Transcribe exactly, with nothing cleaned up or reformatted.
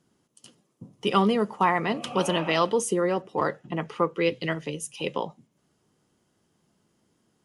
The only requirement was an available serial port and appropriate interface cable.